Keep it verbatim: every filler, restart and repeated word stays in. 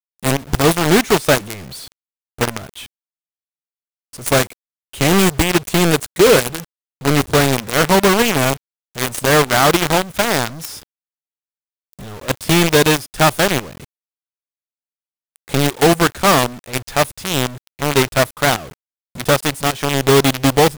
And those were neutral site games, pretty much. So it's like, can you beat a team that's good when you're playing in their home arena against their rowdy home fans? You know, a team that is tough anyway. Can you overcome a tough team and a tough crowd? Utah State's not showing the ability to do both of